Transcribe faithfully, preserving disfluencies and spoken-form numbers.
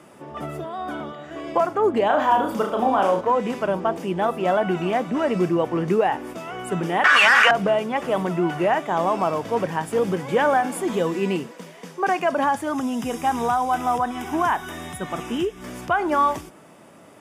Portugal harus bertemu Maroko di perempat final Piala Dunia dua ribu dua puluh dua. Sebenarnya gak banyak yang menduga kalau Maroko berhasil berjalan sejauh ini. Mereka berhasil menyingkirkan lawan-lawan yang kuat seperti Spanyol,